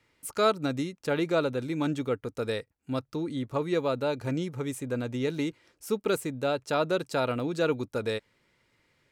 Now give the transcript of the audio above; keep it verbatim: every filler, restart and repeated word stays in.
Scar ನದಿ ಚಳಿಗಾಲದಲ್ಲಿ ಮಂಜುಗಟ್ಟುತ್ತದೆ ಮತ್ತು ಈ ಭವ್ಯವಾದ ಘನೀಭವಿಸಿದ ನದಿಯಲ್ಲಿ ಸುಪ್ರಸಿದ್ಧ ಚಾದರ್ ಚಾರಣವು ಜರುಗುತ್ತದೆ.